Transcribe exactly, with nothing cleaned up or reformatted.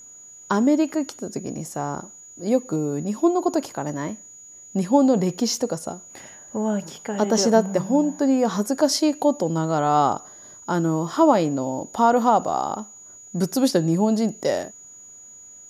アメリカ来た時にさ、よく日本のこと聞かれない？日本の歴史とかさ。うわ、聞かれる。私だって本当に恥ずかしいことながら、あのハワイのパールハーバーぶっ潰した日本人って